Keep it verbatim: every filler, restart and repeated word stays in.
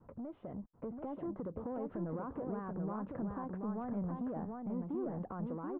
Mission is scheduled to deploy from the Rocket Lab Launch Complex one in Mahia, New Zealand on July